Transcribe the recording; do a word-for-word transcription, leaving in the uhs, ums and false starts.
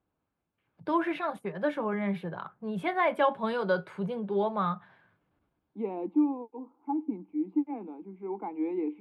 都是上学的时候认识的。你现在交朋友的途径多吗？也就还挺局限的，就是我感觉也是